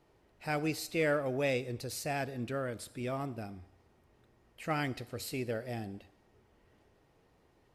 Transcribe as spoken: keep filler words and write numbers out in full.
how we stare away into sad endurance beyond them, trying to foresee their end.